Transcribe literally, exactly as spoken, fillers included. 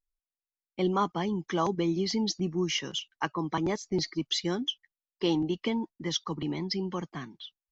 El mapa inclou bellíssims dibuixos acompanyats d'inscripcions que indiquen descobriments importants.